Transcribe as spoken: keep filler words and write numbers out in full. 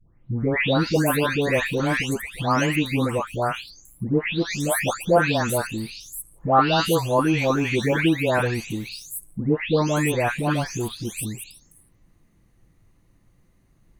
They tend to measure their appearance with ਖਾਣੇ ਦੀ ਗੁਣਵੱਤਾ, ਜਿਸ ਵਿੱਚ ਮੈਂ ਅਕਸਰ ਜਾਂਦਾ ਸੀ। ਸਾਲਾਂ ਤੋਂ ਹੌਲੀ ਹੌਲੀ ਵਿਗੜਦੀ ਜਾ ਰਹੀ ਸੀ, ਜਿਸ ਤੋਂ ਮੈਂ ਨਿਰਾਸ਼ਾ ਮਹਿਸੂਸ ਕੀਤੀ।